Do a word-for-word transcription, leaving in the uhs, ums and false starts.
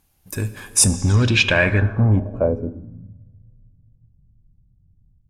sind nur die steigenden Mietpreise.